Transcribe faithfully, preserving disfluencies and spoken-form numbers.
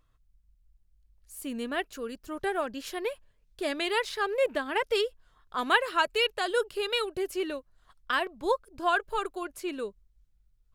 সিনেমার চরিত্রটার অডিশনে ক্যামেরার সামনে দাঁড়াতেই আমার হাতের তালু ঘেমে উঠেছিল আর বুক ধড়ফড় করছিল।